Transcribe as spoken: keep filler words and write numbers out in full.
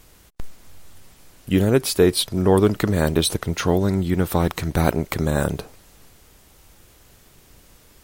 United States Northern Command is the controlling unified combatant command.